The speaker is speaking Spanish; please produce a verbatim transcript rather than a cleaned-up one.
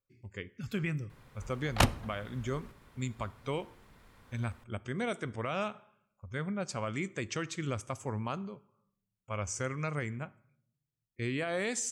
Ok. Lo estoy viendo. ¿Lo estás viendo? Vaya, yo me impactó en la, la primera temporada, cuando es una chavalita y Churchill la está formando para ser una reina. Ella es